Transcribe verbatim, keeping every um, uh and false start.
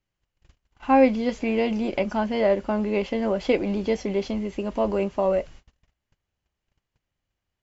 how religious leaders lead and counsel their congregations will shape religious relations in Singapore going forward